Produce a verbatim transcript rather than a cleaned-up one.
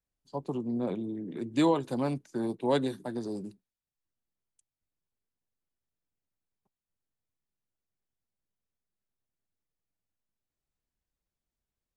خاطر إن ال- الدول كمان ت- تواجه حاجة زي دي.